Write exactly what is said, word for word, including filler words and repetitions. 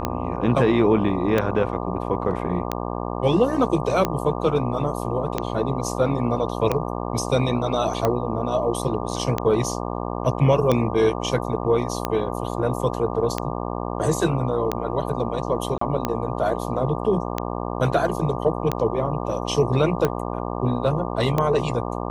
انت ايه؟ قول لي ايه اهدافك وبتفكر في ايه؟ والله انا كنت قاعد بفكر ان انا في الوقت الحالي مستني ان انا اتخرج، مستني ان انا احاول ان انا اوصل لبوزيشن كويس، اتمرن ب- بشكل كويس في في خلال فتره دراستي، بحيث ان لو ما الواحد لما يطلع بسوق العمل، لان انت عارف ان انا دكتور، فانت عارف ان بحكم الطبيعه انت شغلانتك كلها قايمه على ايدك.